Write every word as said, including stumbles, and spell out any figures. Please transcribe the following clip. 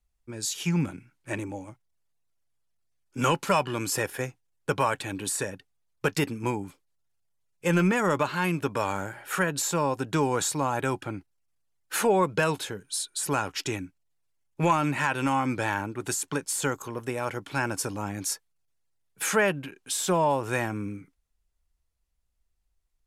as human anymore. "No problem, Jefe," the bartender said, but didn't move. In the mirror behind the bar, Fred saw the door slide open. Four belters slouched in. One had an armband with the split circle of the Outer Planets Alliance. Fred saw them